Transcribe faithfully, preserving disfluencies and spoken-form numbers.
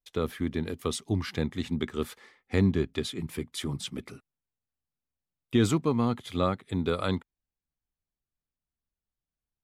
dafür den etwas umständlichen Begriff Händedesinfektionsmittel. Der Supermarkt lag in der Ein